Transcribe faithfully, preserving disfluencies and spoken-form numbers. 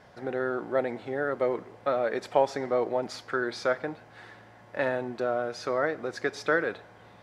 Transmitter running here, about uh, it's pulsing about once per second. And uh, so, all right, let's get started.